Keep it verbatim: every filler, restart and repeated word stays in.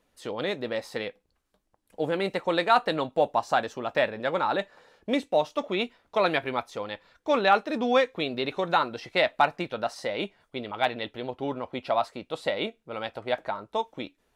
deve essere ovviamente collegata e non può passare sulla terra in diagonale. Mi sposto qui con la mia prima azione. Con le altre due, quindi ricordandoci che è partito da sei, quindi magari nel primo turno qui ci aveva scritto sei, ve lo metto qui accanto, qui